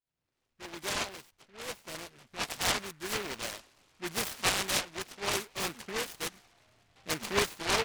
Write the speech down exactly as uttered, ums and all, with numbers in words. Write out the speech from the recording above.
So we got all this twist on it, and how do we deal with that? We just find out which way untwisted and twist the rope